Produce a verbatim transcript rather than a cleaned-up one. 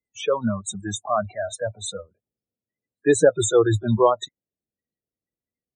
Show notes of this podcast episode. This episode has been brought to you